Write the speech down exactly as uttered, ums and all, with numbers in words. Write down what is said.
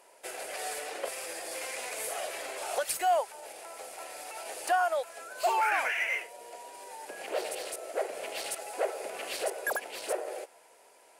Let's go! Donald! Goofy!